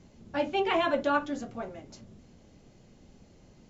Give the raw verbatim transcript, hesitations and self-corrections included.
I think I have a doctor's appointment.